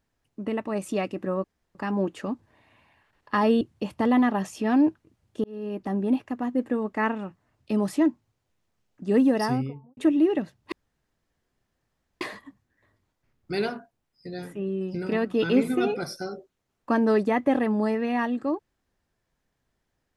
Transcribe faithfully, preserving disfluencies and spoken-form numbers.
de la poesía que provoca mucho, hay, está la narración que también es capaz de provocar emoción. Yo he llorado con Sí, muchos libros. mira, mira, Sí, creo no, que a mí no me ha ese, pasado. cuando ya te remueve algo,